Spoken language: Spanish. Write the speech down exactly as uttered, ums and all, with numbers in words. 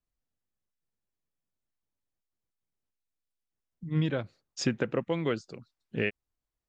Mira, si te propongo esto.